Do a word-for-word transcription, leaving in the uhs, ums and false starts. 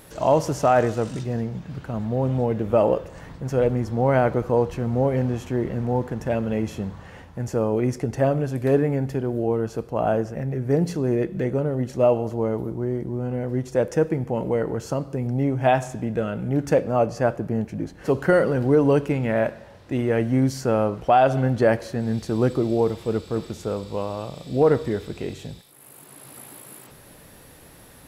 All societies are beginning to become more and more developed, and so that means more agriculture, more industry, and more contamination. And so these contaminants are getting into the water supplies, and eventually they're going to reach levels where we, we, we're going to reach that tipping point where, where something new has to be done. New technologies have to be introduced. So currently we're looking at the uh, use of plasma injection into liquid water for the purpose of uh, water purification.